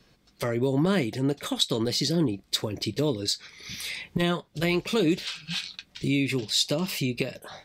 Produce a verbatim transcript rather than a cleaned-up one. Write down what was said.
very well made, and the cost on this is only twenty dollars. Now, they include the usual stuff. You get